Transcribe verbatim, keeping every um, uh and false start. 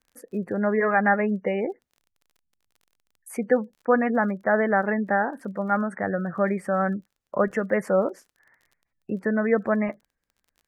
y tu novio gana veinte, si tú pones la mitad de la renta, supongamos que a lo mejor y son ocho pesos, y tu novio pone